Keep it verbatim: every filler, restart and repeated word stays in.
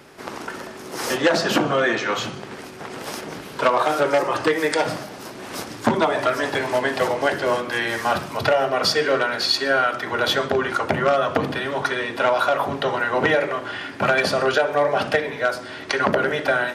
Elías es uno de ellos, trabajando en normas técnicas, fundamentalmente en un momento como este, donde mostraba Marcelo la necesidad de articulación público-privada, pues tenemos que trabajar junto con el gobierno para desarrollar normas técnicas que nos permitan